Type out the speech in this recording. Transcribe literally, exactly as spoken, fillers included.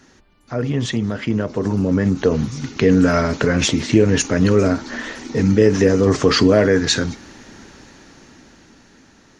¿Alguien se imagina por un momento que en la transición española, en vez de Adolfo Suárez de San